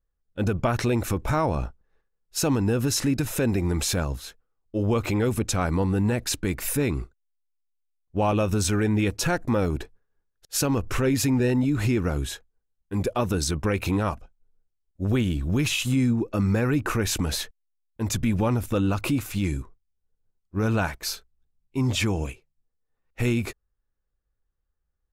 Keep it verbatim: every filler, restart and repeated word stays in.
and are battling for power. Some are nervously defending themselves or working overtime on the next big thing. While others are in the attack mode, some are praising their new heroes, and others are breaking up. We wish you a Merry Christmas, and to be one of the lucky few. Relax. Enjoy. Haig